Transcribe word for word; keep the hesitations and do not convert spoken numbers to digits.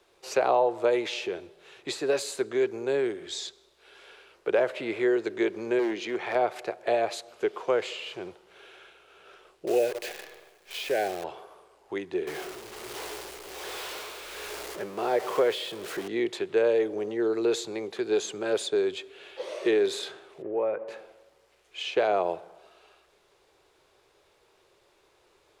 Salvation. You see, that's the good news. But after you hear the good news, you have to ask the question, what shall we do? And my question for you today, when you're listening to this message, is what shall